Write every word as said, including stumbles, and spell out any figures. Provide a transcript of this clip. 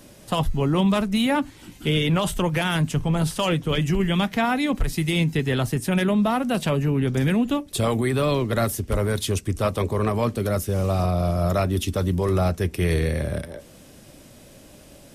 Softball Lombardia, e il nostro gancio come al solito è Giulio Macario, presidente della sezione lombarda. Ciao Giulio, benvenuto. Ciao Guido, grazie per averci ospitato ancora una volta, grazie alla Radio Città di Bollate che